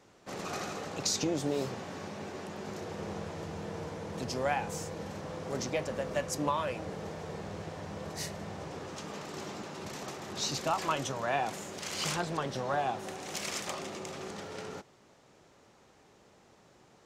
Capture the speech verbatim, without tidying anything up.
Excuse me. The giraffe. Where'd you get that? that? That's mine. She's got my giraffe. She has my giraffe.